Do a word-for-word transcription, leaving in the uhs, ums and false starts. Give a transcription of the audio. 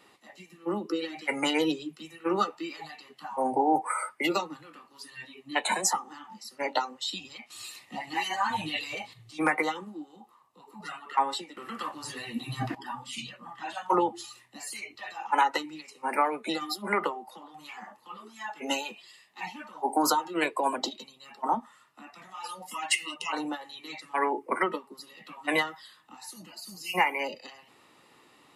ပြည်သူလူထုပေးလိုက်တဲ့မဲတွေပြည်သူလူထုကပေးအပ်လိုက်တဲ့တောင်းကိုရွေးကောက်ခံလို့တော့ကိုယ်စားလှယ်တွေနဲ့ထမ်းဆောင်ရမယ်ဆိုတဲ့တောင်းရှိတယ်။နိုင်ငံသားအနေနဲ့လည်းဒီမတရားမှုကိုခုခံလို့တောင်းရှိတယ်လို့လွှတ်တော်ကိုယ်စားလှယ်တွေအနေနဲ့တောင်းရှိတယ်ပေါ့နော်။ဒါကြောင့်မလို့စစ်တပ်ကအာဏာသိမ်းပြီးတဲ့အချိန်မှာကျွန်တော်တို့ပြည်ထောင်စုလွှတ်တော်ကိုခေါ်လို့မရဘူး။ခေါ်လို့မရပေမဲ့အဲလွှတ်တော်ကိုကိုစားပြုတဲ့ကော်မတီအနေနဲ့ပေါ့နော်ပထမဆုံး virtual parliament အနေနဲ့ကျွန်တော်တို့လွှတ်တော်ကိုယ်စားလှယ်တော်များများစုစုစည်းနိုင်တဲ့